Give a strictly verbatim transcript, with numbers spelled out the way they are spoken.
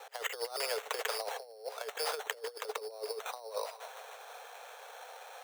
After running a stick in the hole, I soon discovered that the log was hollow.